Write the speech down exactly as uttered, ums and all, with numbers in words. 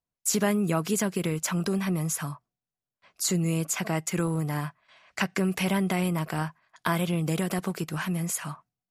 집안 여기저기를 정돈하면서 준우의 차가 들어오나 가끔 베란다에 나가 아래를 내려다보기도 하면서